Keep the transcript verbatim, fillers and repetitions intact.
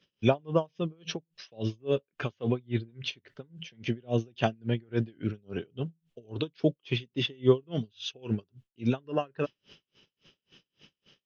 İrlanda'da aslında böyle çok fazla kasaba girdim çıktım. Çünkü biraz da kendime göre de ürün arıyordum. Orada çok çeşitli şey gördüm ama sormadım. İrlandalı arkadaş